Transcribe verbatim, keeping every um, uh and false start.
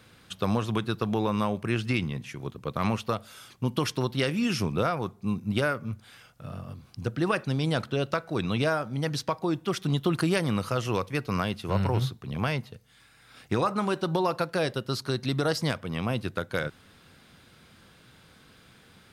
Что, может быть, это было на упреждение чего-то, потому что, ну, то, что вот я вижу, да, вот я... Да плевать на меня, кто я такой, но я, меня беспокоит то, что не только я не нахожу ответа на эти вопросы, mm-hmm. понимаете? И ладно бы это была какая-то, так сказать, либерасня, понимаете, такая.